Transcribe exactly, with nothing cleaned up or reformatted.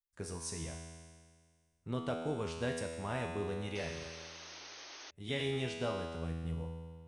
казался я. Но такого ждать от Мая было нереально. Я и не ждал этого от него.